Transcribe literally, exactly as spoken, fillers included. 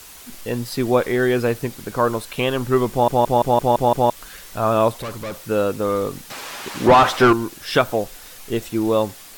and see what areas I think that the Cardinals can improve upon. Uh, I'll also talk about the, the roster shuffle, if you will.